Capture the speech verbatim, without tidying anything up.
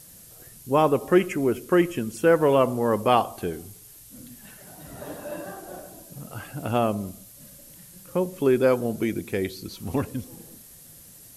While the preacher was preaching, several of them were about to. Um, hopefully that won't be the case this morning.